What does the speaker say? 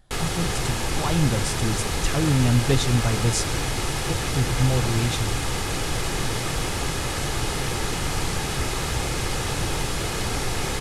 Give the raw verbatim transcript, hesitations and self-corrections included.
efforts to blind us to his towering ambition by this hypocrite moderation.